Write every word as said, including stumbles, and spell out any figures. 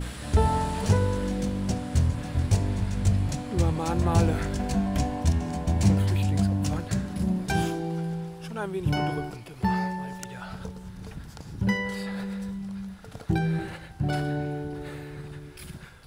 Über Mahnmale von Flüchtlingsopfern. Schon ein wenig bedrückend immer, mal wieder.